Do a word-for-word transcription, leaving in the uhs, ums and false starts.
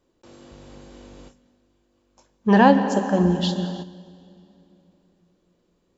Нравится, конечно.